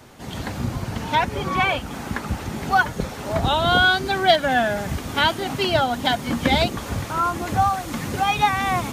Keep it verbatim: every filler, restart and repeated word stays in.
Captain Jake. What? We're on the river. How's it feel, Captain Jake? Um, we're going straight ahead.